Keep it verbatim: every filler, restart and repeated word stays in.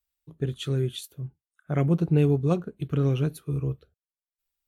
перед человечеством, а работать на его благо и продолжать свой род.